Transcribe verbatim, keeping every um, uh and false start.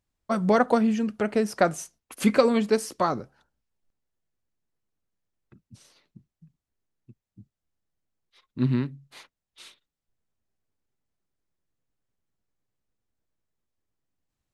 Vai, bora correr junto pra aquela escada. Fica longe dessa espada. Uhum.